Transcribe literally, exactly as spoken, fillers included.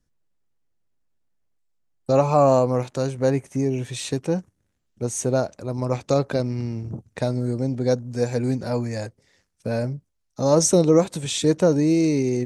صراحة ما رحتهاش بقالي كتير في الشتاء. بس لا، لما رحتها كان كانوا يومين بجد حلوين قوي يعني. فاهم. انا اصلا اللي رحت في الشتاء دي